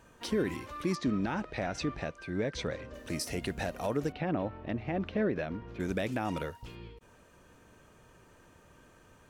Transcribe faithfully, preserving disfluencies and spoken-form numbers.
Security, please do not pass your pet through X-ray. Please take your pet out of the kennel and hand carry them through the magnometer.